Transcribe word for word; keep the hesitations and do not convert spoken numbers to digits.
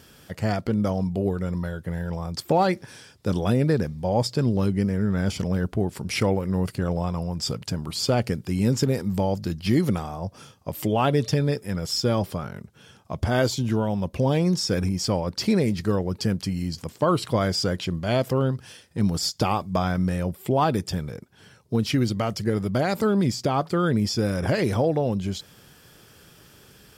happened on board an American Airlines flight that landed at Boston Logan International Airport from Charlotte, North Carolina on September second. The incident involved a juvenile, a flight attendant, and a cell phone. A passenger on the plane said he saw a teenage girl attempt to use the first class section bathroom and was stopped by a male flight attendant. When she was about to go to the bathroom, he stopped her and he said, "Hey, hold on, just..."